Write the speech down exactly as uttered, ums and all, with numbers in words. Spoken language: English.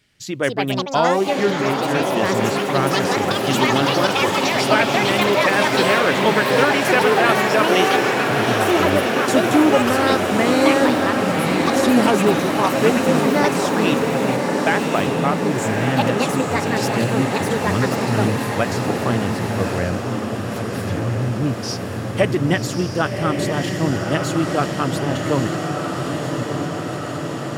See, by bringing all your major business processes into one platform, slashing annual tasks and errors, over thirty-seven thousand companies. So do the math, man. See how you'll pop into NetSuite. Backed by Copies and flexible financing program for weeks. Head to netsuite dot com slash Tony. netsuite dot com slash Tony.